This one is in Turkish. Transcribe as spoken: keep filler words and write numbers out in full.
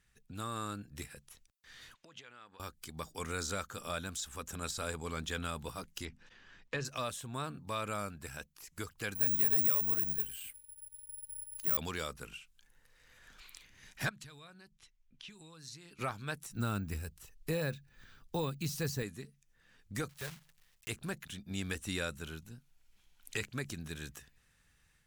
nadihet. O Cenab-ı Hak ki, bak o Rezak-ı alem sıfatına sahip olan Cenab-ı Hak ki, ez asuman baran dihet, göklerden yere yağmur indirir. Yağmur yağdırır. Hem tevanet ki o zi rahmet nandihet. Eğer o isteseydi gökten ekmek nimeti yağdırırdı. Ekmek indirirdi.